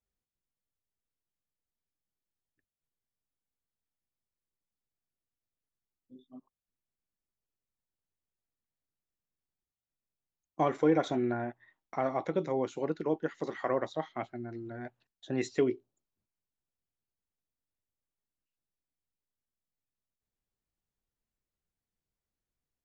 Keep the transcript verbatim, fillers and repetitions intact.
اه الفويل عشان آه، اعتقد هو شغلته اللي هو بيحفظ الحرارة، صح؟ عشان ال... عشان يستوي.